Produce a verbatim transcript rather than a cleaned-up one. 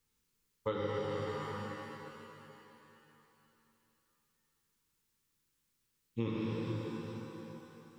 Ouais. Hmm.